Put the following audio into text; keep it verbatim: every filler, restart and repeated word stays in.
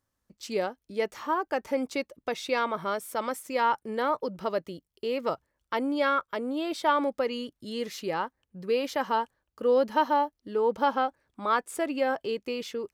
च्य यथाकथञ्चित् पश्यामः समस्या न उद्भवति एव अन्या अन्येषामुपरि ईर्ष्या द्वेषः क्रोधः लोभः मात्सर्य एतेषु